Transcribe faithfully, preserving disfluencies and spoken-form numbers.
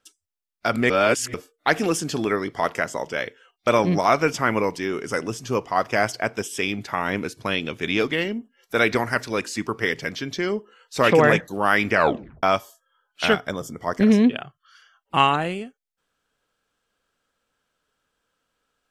a mix of, I can listen to literally podcasts all day, but a mm. lot of the time what I'll do is I listen to a podcast at the same time as playing a video game that I don't have to like super pay attention to. So sure. I can like grind out stuff sure. uh, and listen to podcasts. Mm-hmm. Yeah. I